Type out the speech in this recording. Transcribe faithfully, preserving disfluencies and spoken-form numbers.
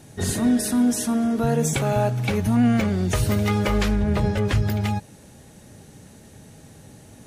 सुन सुन सुन बरसात की धुन सुन।